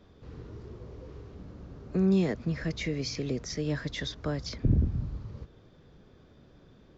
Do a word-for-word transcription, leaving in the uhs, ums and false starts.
нет не хочу веселиться я хочу спать